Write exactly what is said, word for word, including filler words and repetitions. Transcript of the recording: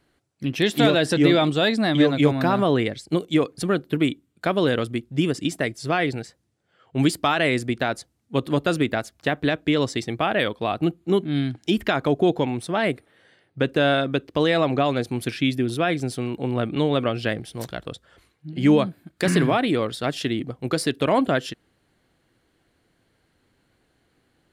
Viņš ir strādājis ar jo, divām zvaigznēm jo, vienā jo komandā. Kavalieris, nu, jo, saprot, tur bija, kavalieros bija divas izteiktas zvaigznes, un viss pārējais bija tāds, vot, vot tas bija tāds, ķep, ļep, pielasīsim pārējo klāt. Nu, nu mm. it kā kaut ko, ko mums vajag, bet, uh, bet pa lielam galvenais mums ir šīs divas zvaigznes, un, un Le, nu, Lebrons James nokārtos. Jo, kas ir Warriors atšķirība, un kas ir Toronto atšķirība?